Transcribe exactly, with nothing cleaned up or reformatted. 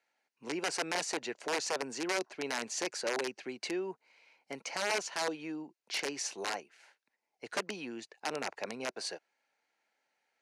Leave us a message at four seven zero, three nine six, zero eight three two and tell us how you chase life. It could be used on an upcoming episode.